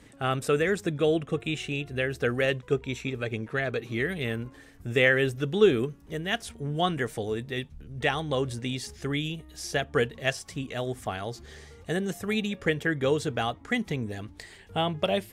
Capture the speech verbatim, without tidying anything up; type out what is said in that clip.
Um, so there's the gold cookie sheet, there's the red cookie sheet if I can grab it here, and there is the blue, and that's wonderful. It, it downloads these three separate S T L files, and then the three D printer goes about printing them. Um, but I've